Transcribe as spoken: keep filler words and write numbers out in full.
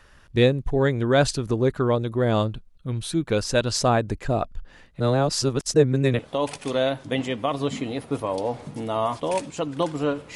Then, pouring the rest of the liquor on the ground, Umsuka set aside the cup and allowed Savitz the minute. To, które będzie bardzo silnie wpływało na to, że dobrze